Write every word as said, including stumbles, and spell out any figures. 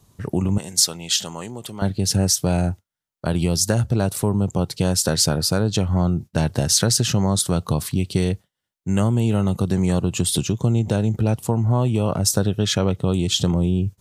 علوم انسانی اجتماعی متمرکز هست و بر یازده پلتفرم پادکست در سراسر جهان در دسترس شماست و کافیه که نام ایران آکادمیا رو جستجو کنید در این پلتفرم ها یا از طریق شبکه‌های اجتماعی